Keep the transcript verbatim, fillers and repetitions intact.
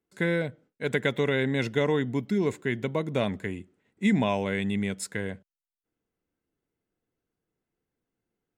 немецкая, это которая меж горой Бутыловкой да Богданкой, и малая немецкая.